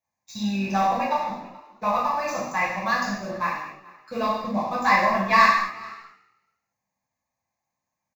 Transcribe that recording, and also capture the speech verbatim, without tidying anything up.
ทีเราก็ไม่ต้องเราก็ต้องไม่สนใจเขามากจนเกินไปคือเราคุณหมอเข้าใจว่ามันยาก